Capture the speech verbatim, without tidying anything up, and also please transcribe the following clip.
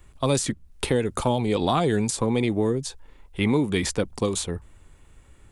Unless you care to call me a liar in so many words. He moved a step closer.